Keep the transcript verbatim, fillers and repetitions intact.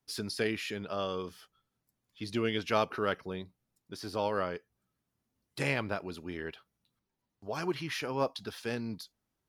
sensation of he's doing his job correctly. This is all right. Damn, that was weird. Why would he show up to defend